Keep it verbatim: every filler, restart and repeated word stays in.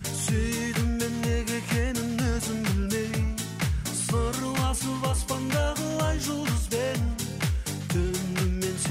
Süydüm ben неге екенін өзім білмей, сырласып аспандағы ай жұлдызбен.